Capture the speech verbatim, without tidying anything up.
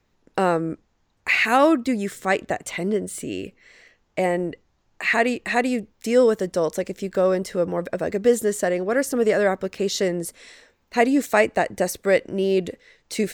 um, how do you fight that tendency? And how do you, how do you deal with adults? Like if you go into a more of like a business setting, what are some of the other applications? How do you fight that desperate need to